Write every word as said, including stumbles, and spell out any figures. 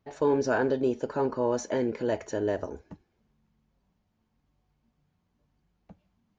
Platforms are underneath the concourse and collector level.